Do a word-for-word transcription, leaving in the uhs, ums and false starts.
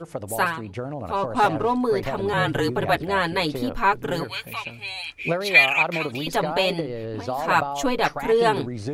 Work from home ที่จำเป็นขับช่วยดับเครื่อง